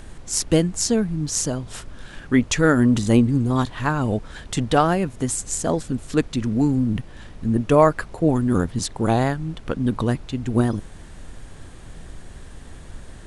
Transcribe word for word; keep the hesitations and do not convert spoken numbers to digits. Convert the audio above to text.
Spencer himself returned, they knew not how, to die of this self-inflicted wound in the dark corner of his grand but neglected dwelling.